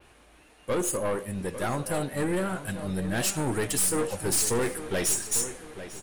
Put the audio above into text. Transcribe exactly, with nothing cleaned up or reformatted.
Both are in the downtown area and on the National Register of Historic Places.